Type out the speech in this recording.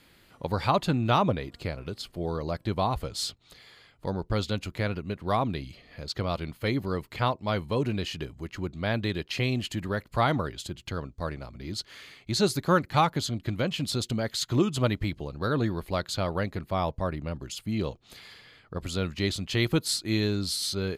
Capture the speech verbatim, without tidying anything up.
over how to nominate candidates for elective office. Former presidential candidate Mitt Romney has come out in favor of Count My Vote initiative, which would mandate a change to direct primaries to determine party nominees. He says the current caucus and convention system excludes many people and rarely reflects how rank-and-file party members feel. Representative Jason Chaffetz is uh,